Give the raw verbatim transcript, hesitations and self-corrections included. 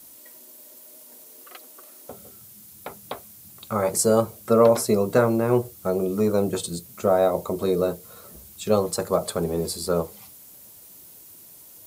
Alright, so they're all sealed down now. I'm going to leave them just to dry out completely. Should only take about twenty minutes or so.